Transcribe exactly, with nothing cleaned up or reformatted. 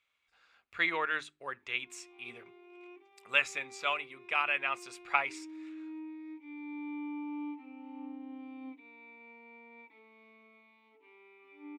pre-orders or dates either. Listen, Sony, you gotta announce this price.